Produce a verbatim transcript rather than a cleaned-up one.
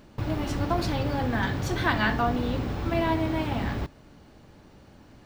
ยังไงฉันก็ต้องใช้เงินอ่ะฉันหางานตอนนี้ไม่ได้แน่ๆอ่ะ